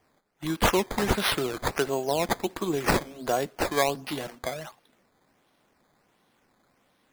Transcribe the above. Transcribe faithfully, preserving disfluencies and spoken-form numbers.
Eutropius asserts that a large population died throughout the empire.